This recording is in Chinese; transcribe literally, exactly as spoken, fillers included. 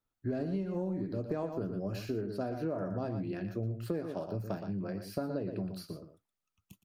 元印欧语的标准模式在日耳曼语言中最好的反应为三类动词。